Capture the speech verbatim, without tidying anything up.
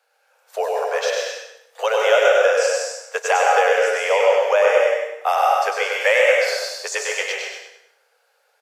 for permission. One of the other myths that's out there is the only way uh, to be famous is if you get your